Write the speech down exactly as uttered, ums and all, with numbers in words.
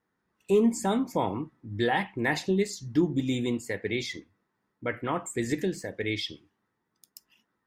In some form, black nationalists do believe in separation, but not physical separation.